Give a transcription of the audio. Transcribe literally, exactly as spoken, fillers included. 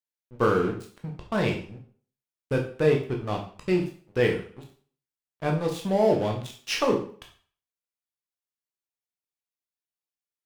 birds complained that they could not taste theirs, and the small ones choked.